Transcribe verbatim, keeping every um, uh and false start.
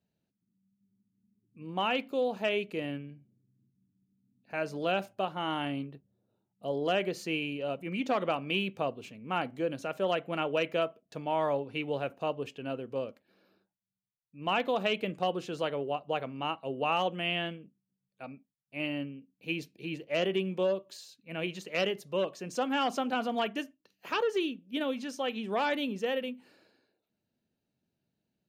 Michael Haykin has left behind a legacy of, I mean, you talk about me publishing. My goodness, I feel like when I wake up tomorrow, he will have published another book. Michael Haykin publishes like a like a, a wild man, um, and he's he's editing books. You know, he just edits books, and somehow, sometimes I'm like, this. How does he? You know, he's just like he's writing, he's editing.